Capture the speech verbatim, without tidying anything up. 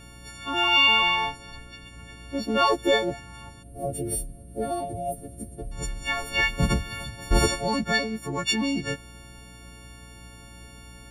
Only paying for what you needed.